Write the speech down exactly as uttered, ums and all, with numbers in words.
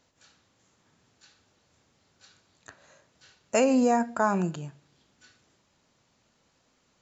эйя канги